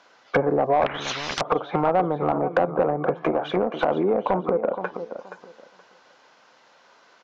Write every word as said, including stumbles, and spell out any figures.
Però llavors, aproximadament la meitat de la investigació s'havia completat.